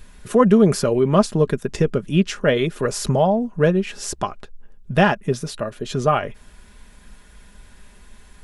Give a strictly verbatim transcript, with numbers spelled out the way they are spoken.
Before doing so, we must look at the tip of each ray for a small reddish spot. That is the starfish's eye.